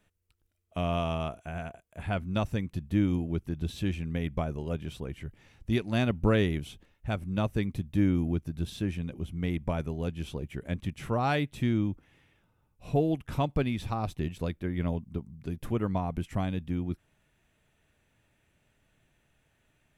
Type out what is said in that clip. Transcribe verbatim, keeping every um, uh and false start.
uh, have nothing to do with the decision made by the legislature. The Atlanta Braves have nothing to do with the decision that was made by the legislature. And to try to hold companies hostage, like they're, you know, the, the Twitter mob is trying to do with